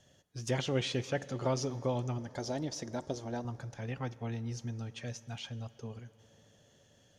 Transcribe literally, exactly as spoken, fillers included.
Сдерживающий эффект угрозы уголовного наказания всегда позволял нам контролировать более низменную часть нашей натуры.